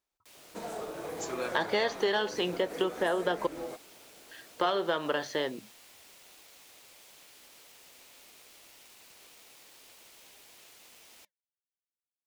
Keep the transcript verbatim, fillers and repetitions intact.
Aquest era el cinquè trofeu de Copa pel Debrecen.